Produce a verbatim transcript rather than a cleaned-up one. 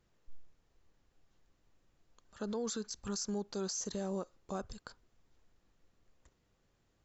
продолжить просмотр сериала папик